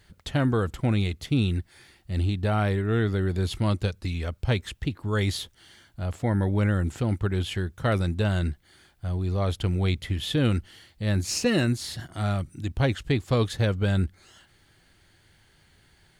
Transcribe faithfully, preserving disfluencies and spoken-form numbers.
September of twenty eighteen, and he died earlier this month at the uh, Pikes Peak race. Uh, former winner and film producer Carlin Dunn. Uh, we lost him way too soon. And since, uh, the Pikes Peak folks have been